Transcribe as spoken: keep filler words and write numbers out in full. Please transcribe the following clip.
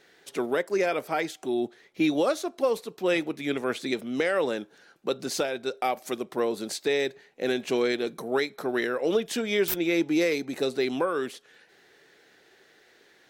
Directly out of high school, he was supposed to play with the University of Maryland, but decided to opt for the pros instead and enjoyed a great career. Only two years in the A B A because they merged.